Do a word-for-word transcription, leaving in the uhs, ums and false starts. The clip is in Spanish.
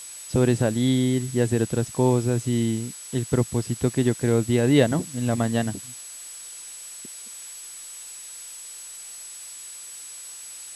sobresalir y hacer otras cosas y el propósito que yo creo día a día, ¿no? En la mañana.